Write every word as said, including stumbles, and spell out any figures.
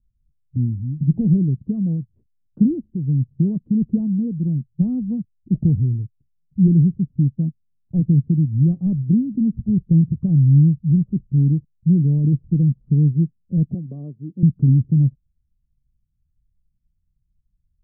uhum. de Kohelet, que é a morte. Cristo venceu aquilo que amedrontava o Kohelet. E ele ressuscita ao terceiro dia, abrindo-nos, portanto, o caminho de um futuro melhor e esperançoso é, com base em Cristo, na